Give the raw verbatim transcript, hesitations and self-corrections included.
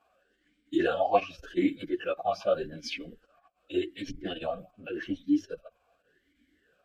Il a enregistré avec le Concert des Nations et Experience, batterie Guy Sabin.